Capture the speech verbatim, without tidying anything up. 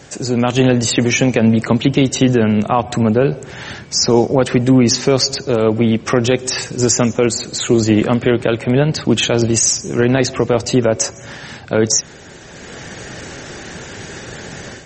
The marginal distribution can be complicated and hard to model. So what we do is first uh, we project the samples through the empirical cumulant, which has this very nice property that uh, it's